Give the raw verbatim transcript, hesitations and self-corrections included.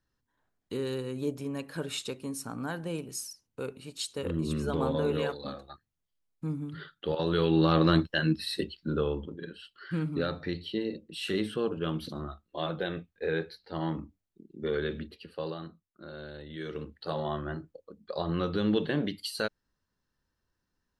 e, yediğine karışacak insanlar değiliz. Ö- Hiç de hiçbir Hmm, zaman da doğal öyle yapmadık. yollardan. Hı hı. Doğal yollardan kendi şekilde oldu diyorsun. Hı hı. Ya peki şey soracağım sana. Madem evet tamam böyle bitki falan e, yiyorum tamamen. Anladığım bu değil mi? Bitkisel